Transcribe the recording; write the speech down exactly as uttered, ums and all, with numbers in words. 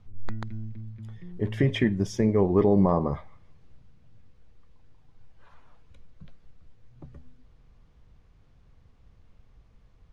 It featured the single "Little Mama".